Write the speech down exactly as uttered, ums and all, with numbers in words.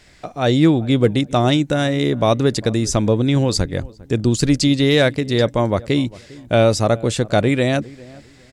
ਆਈ ਹੋਊਗੀ ਵੱਡੀ, ਤਾਂ ਹੀ ਤਾਂ ਇਹ ਬਾਅਦ ਵਿੱਚ ਕਦੀ ਸੰਭਵ ਨਹੀਂ ਹੋ ਸਕਿਆ। ਅਤੇ ਦੂਸਰੀ ਚੀਜ਼ ਇਹ ਆ ਕਿ ਜੇ ਆਪਾਂ ਵਾਕਈ ਸਾਰਾ ਕੁਛ ਕਰ ਹੀ ਰਹੇ ਹਾਂ